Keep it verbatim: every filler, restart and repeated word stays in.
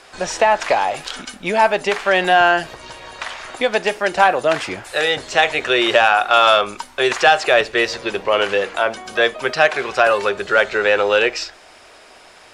The stats guy. You have a different, uh, you have a different title, don't you? I mean, technically, yeah. Um, I mean, the stats guy is basically the brunt of it. I'm, the, my technical title is like the director of analytics.